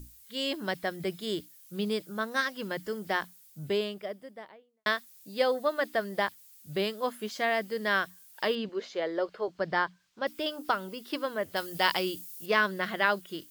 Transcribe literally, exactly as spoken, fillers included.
ꯒꯤ ꯃꯇꯝꯗꯒꯤ ꯃꯤꯅꯤꯠ ꯃꯉꯥꯒꯤ ꯃꯇꯨꯡꯗ ꯕꯦꯡꯛ ꯑꯗꯨꯗ ꯑꯩꯅ ꯌꯧꯕ ꯃꯇꯝꯗ ꯕꯦꯡꯛ ꯑꯣꯐꯤꯁꯔ ꯑꯗꯨꯅ ꯑꯩꯕꯨ ꯁꯦꯜ ꯂꯧꯊꯣꯛꯄꯗ ꯃꯇꯦꯡ ꯄꯥꯡꯕꯤꯈꯤꯕ ꯃꯇꯝꯗ ꯑꯩ ꯌꯥꯝꯅ ꯍꯔꯥꯎꯈꯤ꯫